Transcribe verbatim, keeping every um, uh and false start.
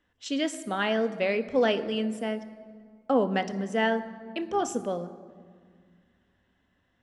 She just smiled very politely and said, "Oh, mademoiselle, impossible."